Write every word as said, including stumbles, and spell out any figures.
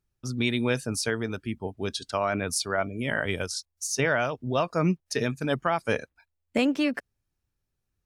was meeting with and serving the people of Wichita and its surrounding areas. Sarah, welcome to Infinite Profit. Thank you.